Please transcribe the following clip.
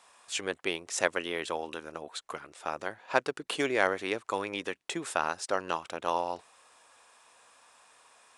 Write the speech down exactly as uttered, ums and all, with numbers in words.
instrument being several years older than Oak's grandfather, had the peculiarity of going either too fast or not at all.